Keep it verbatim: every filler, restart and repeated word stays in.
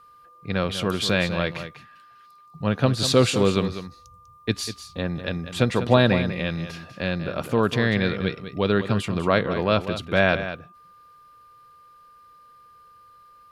you know, you know sort of saying, saying like, like, when it comes, when it comes to socialism, to socialism it's, it's and, and, and central planning, planning and, and, and authoritarianism, I mean, whether it comes from the right or the left, it's bad.